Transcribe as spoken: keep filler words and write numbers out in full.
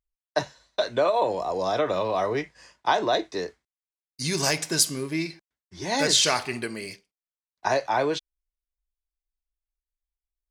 No, uh, well, I don't know. Are we? I liked it. You liked this movie? Yes. That's shocking to me. I, I was